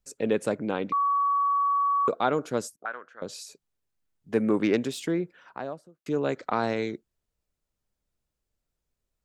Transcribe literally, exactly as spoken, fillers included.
and it's like ninety. So I don't trust. I don't trust the movie industry. I also feel like I